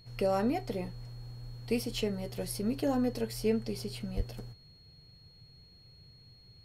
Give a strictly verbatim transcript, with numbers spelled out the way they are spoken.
В километре тысяча метров, в семи километрах семь тысяч метров.